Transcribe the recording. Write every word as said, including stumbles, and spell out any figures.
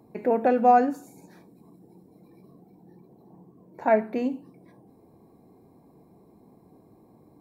total balls thirty,